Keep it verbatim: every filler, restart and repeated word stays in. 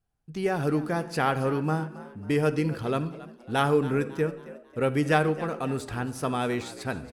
तियाहरूका चाडहरूमा बेह दिन खलम, लाहो नृत्य र बीजारोपण अनुष्ठान समावेश छन्।